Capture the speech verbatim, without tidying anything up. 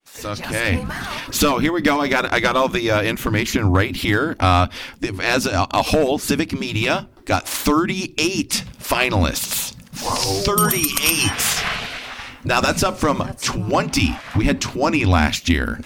Okay, so here we go. I got I got all the uh, information right here. Uh, as a, a whole, Civic Media got thirty-eight finalists. Whoa. thirty-eight. Now that's up from twenty. We had twenty last year.